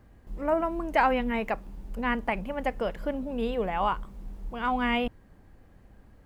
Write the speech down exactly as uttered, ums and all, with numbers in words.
แล้วแล้วมึงจะเอายังไงกับงานแต่งที่มันจะเกิดขึ้นพรุ่งนี้อยู่แล้วอ่ะมึงเอาไง